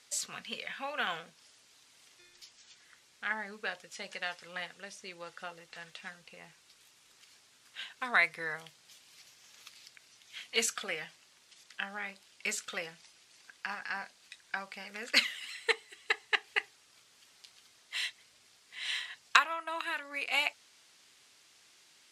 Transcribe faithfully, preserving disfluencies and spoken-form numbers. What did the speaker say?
This one here. Hold on. Alright, we're about to take it out the lamp. Let's see what color it done turned here. Alright, girl. It's clear. Alright, it's clear. I, I, okay, let's... I don't know how to react.